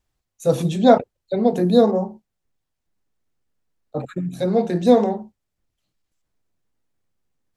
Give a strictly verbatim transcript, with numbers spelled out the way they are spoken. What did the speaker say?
Ça fait du bien. Après l'entraînement, t'es bien, non? Après l'entraînement, t'es bien, non?